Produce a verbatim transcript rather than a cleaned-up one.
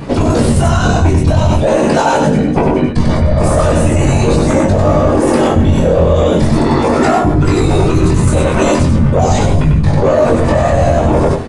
Tu sabes da verdade, só existe dois caminhos. É um brilho de segredo, vai, vai, vai.